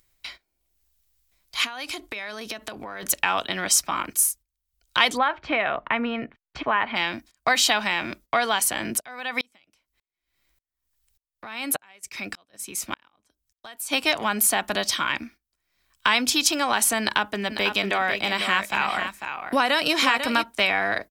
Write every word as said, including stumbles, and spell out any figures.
Hallie could barely get the words out in response. I'd love to. I mean, to flat him, or show him, or lessons, or whatever you think. Ryan's eyes crinkled as he smiled. Let's take it one step at a time. I'm teaching a lesson up in the big indoor in, the big in, a, half in a half hour. Why don't you hack him up there